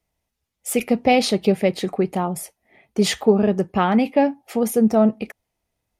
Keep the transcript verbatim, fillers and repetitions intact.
Secapescha ch'jeu fetschel quitaus, discurrer da panica fuss denton excessiv.